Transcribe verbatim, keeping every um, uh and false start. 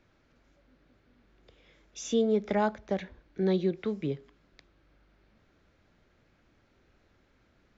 синий трактор на ютубе